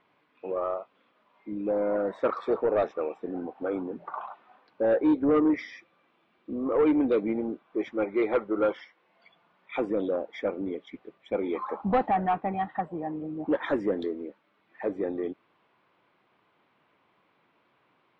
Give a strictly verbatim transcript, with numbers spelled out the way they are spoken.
والشرق شيخ والراشدة وسلم مطمئنا إي دوامش أوي من دابين باش مرجعي هردولاش حزن لشرنية شيتك شرية كتب بوتانا ثانيا حزيا لينيا لا حزيا لينيا حزيا لينيا